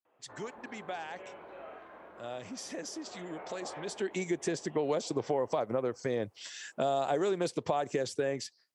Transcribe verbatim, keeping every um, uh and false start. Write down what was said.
It's good to be back. Uh, he says, since you replaced Mister Egotistical west of the four oh five, another fan. Uh, I really missed the podcast. Thanks.